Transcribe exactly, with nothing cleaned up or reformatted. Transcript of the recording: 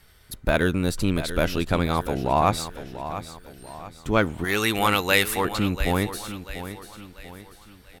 It's better than this team, especially coming off a loss. Do I really want to lay fourteen points?